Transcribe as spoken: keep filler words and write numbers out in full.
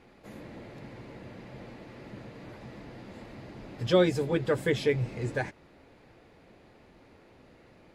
The joys of winter fishing is the